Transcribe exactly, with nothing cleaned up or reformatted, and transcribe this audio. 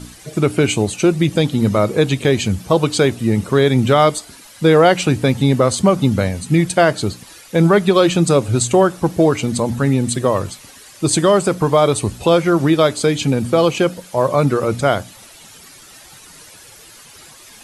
Elected officials should be thinking about education, public safety, and creating jobs. They are actually thinking about smoking bans, new taxes, and regulations of historic proportions on premium cigars. The cigars that provide us with pleasure, relaxation, and fellowship are under attack.